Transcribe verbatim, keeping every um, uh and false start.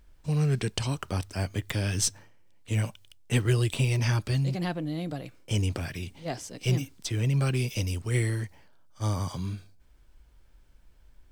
wanted to talk about that because, you know, it really can happen. It can happen to anybody. Anybody. Yes, it can. Any, to anybody, anywhere. Um,